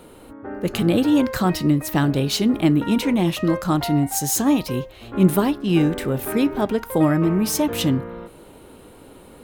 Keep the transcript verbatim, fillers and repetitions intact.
The Canadian Continence Foundation and the International Continence Society invite you to a free public forum and reception